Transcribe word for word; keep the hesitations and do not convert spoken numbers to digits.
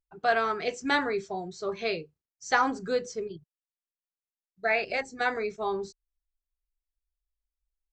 but um, it's memory foam, so hey, sounds good to me, right? It's memory foam.